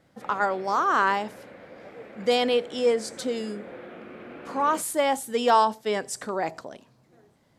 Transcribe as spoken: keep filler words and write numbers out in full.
our life than it is to process the offense correctly.